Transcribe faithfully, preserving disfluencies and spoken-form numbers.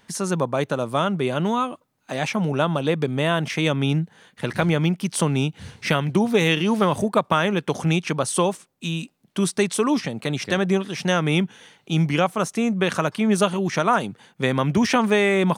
הזה בבית הלבן בינואר, היה שם אולם מלא במאה אנשי ימין, חלקם ימין קיצוני, שעמדו והריעו ומחאו כפיים לתוכנית שבסוף היא two-state solution, כן, היא שתי מדינות לשני עמים, עם בירה פלסטינית בחלקים ממזרח ירושלים, והם עמדו שם ומחאו